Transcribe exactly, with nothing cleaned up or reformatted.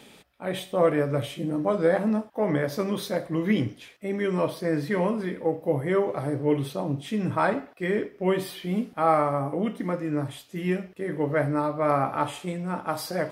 A história da China moderna começa no século vinte. Em mil novecentos e onze ocorreu a Revolução Xinhai, que pôs fim à última dinastia que governava a China há séculos.